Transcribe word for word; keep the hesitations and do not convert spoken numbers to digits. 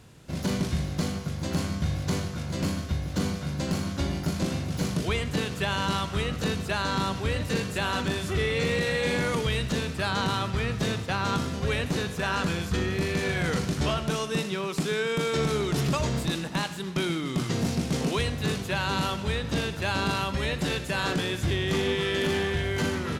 Wintertime, wintertime, wintertime is here. Wintertime, wintertime, wintertime is here. Bundled in your suits, coats and hats and boots. Wintertime, wintertime, wintertime is here.